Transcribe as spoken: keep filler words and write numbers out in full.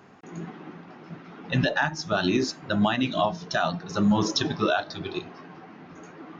In the Axe Valleys, the mining of talc is the most typical activity.